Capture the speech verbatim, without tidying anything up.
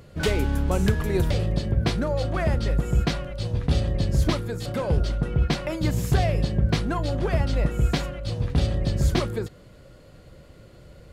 Day, my nucleus, no awareness. Swift as gold. And you say, no awareness. Swift as